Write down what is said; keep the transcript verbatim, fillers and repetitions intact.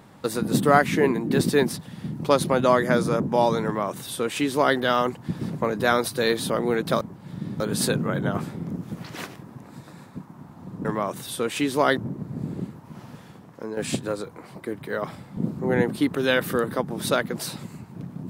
as a distraction and distance. Plus, my dog has a ball in her mouth. So she's lying down on a downstay, so I'm going to tell her to sit right now. Her mouth. So she's lying, and there she does it. Good girl. I'm going to keep her there for a couple of seconds.